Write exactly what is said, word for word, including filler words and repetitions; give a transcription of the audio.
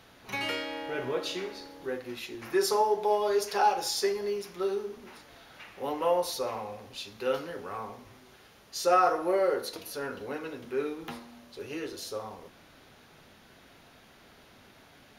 Red what shoes? Red goose shoes. This old boy is tired of singing these blues. One more song, she done me wrong. Side of words concerning women and booze. So here's a song.